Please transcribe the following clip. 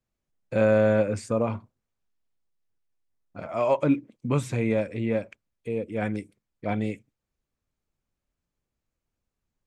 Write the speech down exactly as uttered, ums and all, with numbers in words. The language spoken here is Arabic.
آه الصراحه، آه ال- بص، هي هي هي يعني يعني